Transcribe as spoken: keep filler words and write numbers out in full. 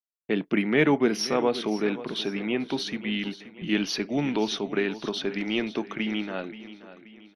El primero versaba sobre el procedimiento civil y el segundo sobre el procedimiento criminal.